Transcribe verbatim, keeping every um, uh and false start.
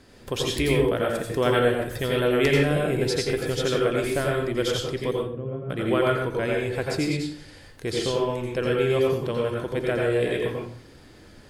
positivo para efectuar la inspección en la vivienda, y en esa inspección se localizan diversos tipos de drogas, marihuana, cocaína y hachís, que son intervenidos junto a una escopeta de aire con